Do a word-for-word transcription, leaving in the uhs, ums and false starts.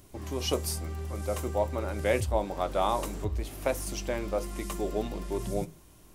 schützen. Und dafür braucht man ein Weltraumradar, um wirklich festzustellen, was fliegt worum und wo drum.